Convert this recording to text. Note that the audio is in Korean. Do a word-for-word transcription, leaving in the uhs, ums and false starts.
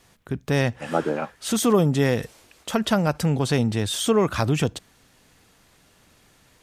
그때 네, 맞아요. 스스로 이제 철창 같은 곳에 이제 스스로를 가두셨죠.